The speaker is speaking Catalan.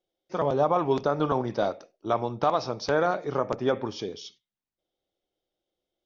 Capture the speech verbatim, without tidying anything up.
Treballava al voltant d'una unitat, la muntava sencera i repetia el procés.